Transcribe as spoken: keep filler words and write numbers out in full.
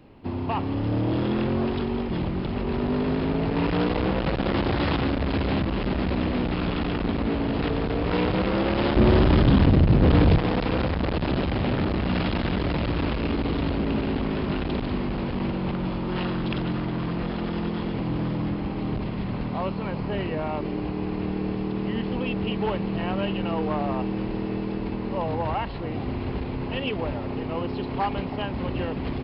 Va. I was gonna say, um, usually people in Canada, you know, uh, well, well, actually, anywhere, you know, it's just common sense when you're